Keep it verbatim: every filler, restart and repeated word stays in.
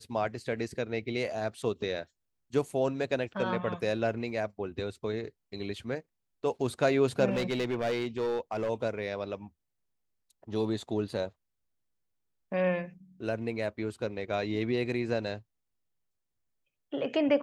Smart studies करने के लिए एप्स होते हैं जो फोन में कनेक्ट हाँ करने हाँ पड़ते हैं, लर्निंग ऐप बोलते हैं उसको ये इंग्लिश में। तो उसका यूज करने हम्म के लिए भी भाई जो अलाउ कर रहे हैं, मतलब जो भी स्कूल्स है हम्म लर्निंग ऐप यूज करने का, ये भी एक रीजन है। लेकिन देखो